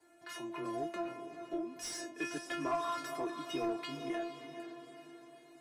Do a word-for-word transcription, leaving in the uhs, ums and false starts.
vom Glauben und über die Macht von Ideologien.